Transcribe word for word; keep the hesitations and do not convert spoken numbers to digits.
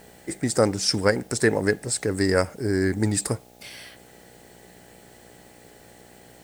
statsministeren suverænt bestemmer, hvem der skal være øh, ministre.